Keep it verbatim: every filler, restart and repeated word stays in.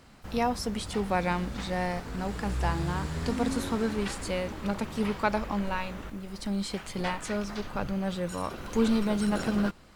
Ja osobiście uważam, że nauka zdalna to bardzo słabe wyjście. Na takich wykładach online nie wyciągnie się tyle, co z wykładu na żywo. Później będzie na pewno